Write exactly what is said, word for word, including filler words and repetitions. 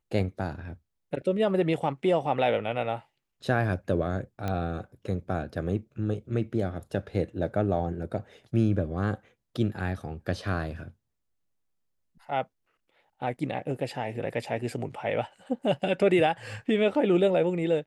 แกงป่าครับแต่ต้มยำมันจะมีความเปรี้ยวความอะไรแบบนั้นนะเนอะใช่ครับแต่ว่าอ่าแกงป่าจะไม่ไม่ไม่เปรี้ยวครับจะเผ็ดแล้วก็ร้อนแล้วก็มีแบบว่ากลิ่นอายของกระชายครับครับอ่ากินอ่ะเออกระชายคืออะไรกระชายคือสมุนไพรปะโทษดีนะพี่ไม่ค่อยรู้เรื่องอะไรพวกนี้เลย